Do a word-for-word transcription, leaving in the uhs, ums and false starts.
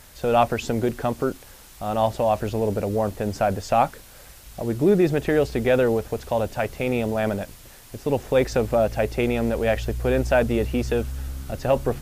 so it offers some good comfort uh, and also offers a little bit of warmth inside the sock. Uh, we glue these materials together with what's called a titanium laminate. It's little flakes of uh, titanium that we actually put inside the adhesive uh, to help